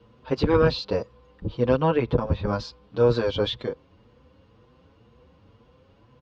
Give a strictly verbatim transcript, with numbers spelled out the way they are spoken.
はじめまして、ひろのりと申します。どうぞよろしく。